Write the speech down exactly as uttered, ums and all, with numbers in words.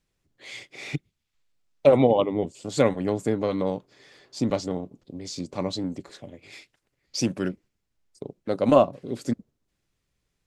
あ、もう、あの、もう、そしたらもうよんせんばんの新橋の飯楽しんでいくしかない。シンプル。そう。なんかまあ、普通に。